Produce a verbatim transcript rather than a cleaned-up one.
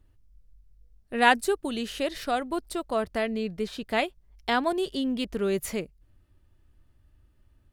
রাজ্য পুলিশের সর্বোচ্চ কর্তার নির্দেশিকায় এমনই ঈঙ্গিত রয়েছে।